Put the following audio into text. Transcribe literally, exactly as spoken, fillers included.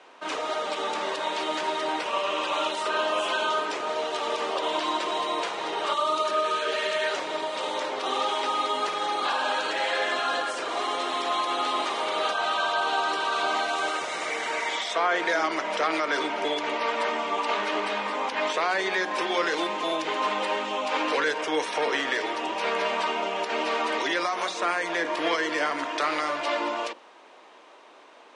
Sai le amatanga le upu, sai le tua le upu, o le tua fo'i le upu. O ia lava sai le tua i le amatanga,